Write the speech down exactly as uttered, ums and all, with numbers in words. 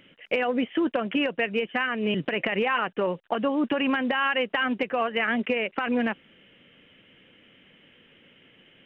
e ho vissuto anch'io per dieci anni il precariato, ho dovuto rimandare tante cose, anche farmi una